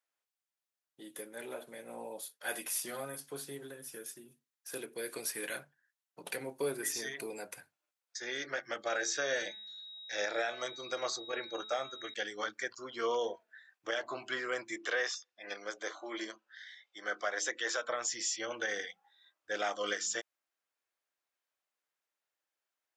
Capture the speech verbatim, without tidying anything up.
y tener las menos adicciones posibles y así se le puede considerar. ¿O qué me puedes decir sí, tú, Nata? Sí, me, me parece eh, realmente un tema súper importante porque al igual que tú, yo voy a cumplir veintitrés en el mes de julio y me parece que esa transición de, de la adolescencia